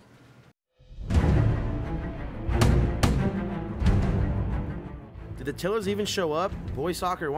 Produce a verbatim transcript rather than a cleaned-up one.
Did the Tillers even show up? Boys soccer